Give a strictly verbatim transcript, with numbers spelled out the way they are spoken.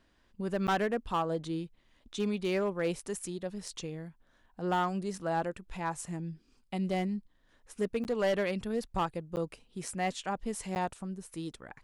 With a muttered apology, Jimmie Dale raised the seat of his chair, allowing this letter to pass him, and then, slipping the letter into his pocketbook, he snatched up his hat from the seat rack.